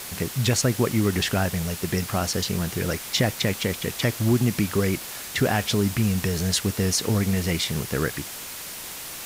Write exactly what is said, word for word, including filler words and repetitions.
Okay, just like what you were describing, like the bid process you went through, like check, check, check, check, check. Wouldn't it be great to actually be in business with this organization, with the R I P Y?